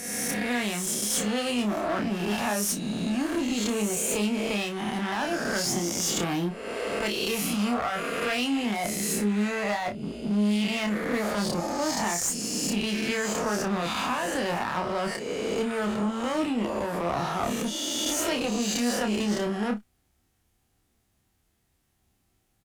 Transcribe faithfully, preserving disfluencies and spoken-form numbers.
experience anymore because you could be doing the same thing another person is doing, but if you are framing it through that median prefrontal cortex to be geared towards a more positive outlook, then you're promoting overall health. Just like if we do something deliberately